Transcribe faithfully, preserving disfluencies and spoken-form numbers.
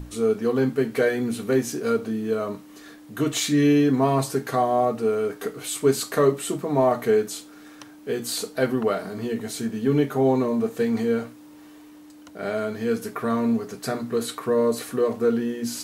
Uh, the Olympic Games, uh, the um, Gucci, MasterCard, uh, Swiss Coop supermarkets, it's everywhere. And here you can see the unicorn on the thing here. And here's the crown with the Templars cross, fleur de lis,